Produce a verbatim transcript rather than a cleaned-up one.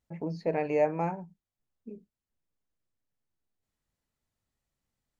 funcionalidad más